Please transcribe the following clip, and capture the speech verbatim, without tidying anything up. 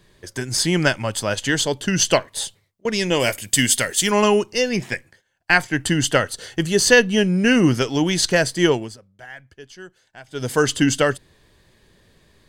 Just didn't see him that much last year. Saw two starts. What do you know after two starts? You don't know anything after two starts. If you said you knew that Luis Castillo was a bad pitcher after the first two starts,